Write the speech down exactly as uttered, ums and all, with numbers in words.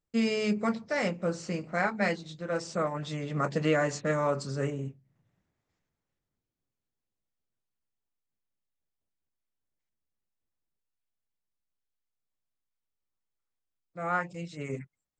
E quanto tempo, assim? Qual é a média de duração de, de materiais ferrosos aí? Ah, entendi.